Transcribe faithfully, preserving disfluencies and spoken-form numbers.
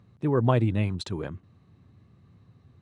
They were mighty names to him.